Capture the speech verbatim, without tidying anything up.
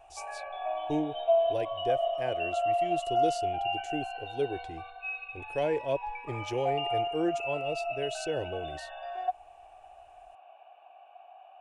who, like deaf adders, refuse to listen to the truth of liberty, and cry up, enjoin, and urge on us their ceremonies.